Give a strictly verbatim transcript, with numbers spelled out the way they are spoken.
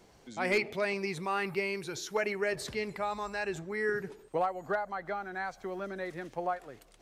I hate playing these mind games. A sweaty red skin comment on that is weird. Well, I will grab my gun and ask to eliminate him politely.